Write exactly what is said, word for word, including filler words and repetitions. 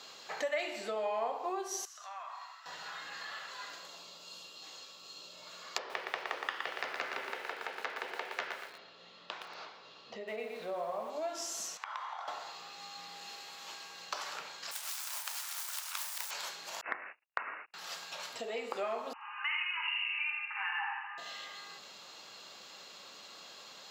Três ovos. Três ovos. Três ovos.